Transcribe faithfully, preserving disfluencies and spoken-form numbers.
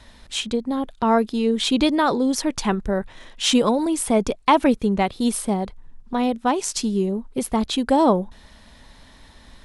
She did not argue, she did not lose her temper. She only said to everything that he said, "My advice to you is that you go."